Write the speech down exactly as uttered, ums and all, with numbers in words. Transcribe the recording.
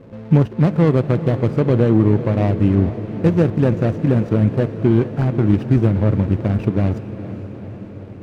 Most meghallgathatják a Szabad Európa Rádió ezerkilencszázkilencvenkettő. április tizenharmadikán sugárzását.